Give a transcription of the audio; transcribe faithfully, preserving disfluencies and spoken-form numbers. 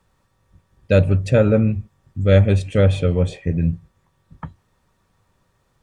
That would tell him where his treasure was hidden.